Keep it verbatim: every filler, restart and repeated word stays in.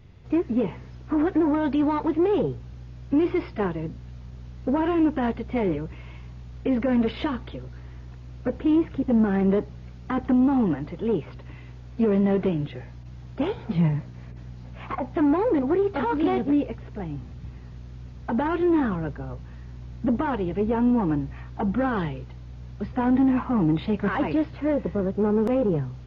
Yes. Well, what in the world do you want with me? Missus Stoddard, what I'm about to tell you is going to shock you. But please keep in mind that, at the moment at least, you're in no danger. Danger? At the moment? What are you talking about? Let me explain. About an hour ago, the body of a young woman, a bride, was found in her home in Shaker Heights. I just heard the bulletin on the radio.